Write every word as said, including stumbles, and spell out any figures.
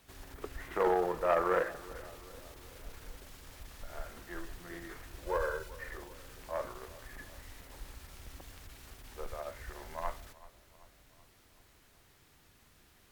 so direct and gives me words of utterance that I shall not